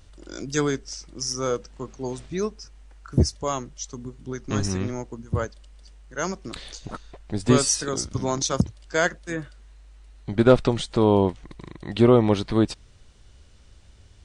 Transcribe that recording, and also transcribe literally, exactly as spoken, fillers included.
делает за такой close build к виспам, чтобы их блейдмастер mm-hmm. не мог убивать. Грамотно. Здесь сразу под ландшафт карты. Беда в том, что герой может выйти